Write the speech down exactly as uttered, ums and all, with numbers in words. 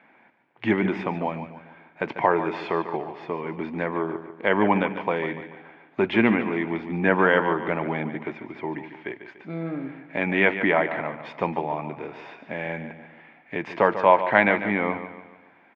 given to someone that's part of this circle. So it was never, everyone that played legitimately was never ever going to win because it was already fixed. Mm. And the F B I kind of stumble onto this. And it starts off kind of, you know,